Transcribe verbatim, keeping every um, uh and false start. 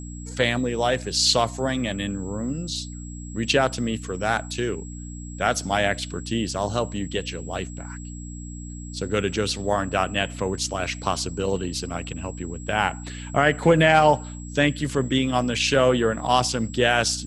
family life is suffering and in ruins, reach out to me for that too. That's my expertise. I'll help you get your life back. So go to josephwarren.net forward slash possibilities and I can help you with that. All right, Quinnell, thank you for being on the show. You're an awesome guest.